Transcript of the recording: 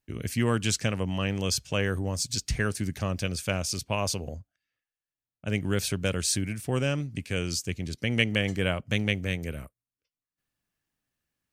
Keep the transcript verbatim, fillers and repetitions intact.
If you are just kind of a mindless player who wants to just tear through the content as fast as possible, I think Rifts are better suited for them because they can just bang, bang, bang, get out, bang, bang, bang, get out.